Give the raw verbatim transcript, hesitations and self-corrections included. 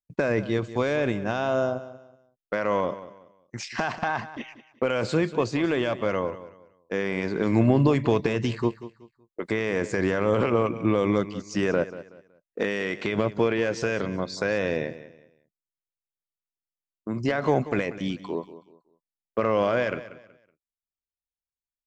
de quién fue ni nada, pero, pero eso es imposible ya, pero eh, en un mundo hipotético, creo que sería lo, lo, lo, lo que quisiera. Eh, ¿qué más podría hacer? No sé, un día completico, pero a ver.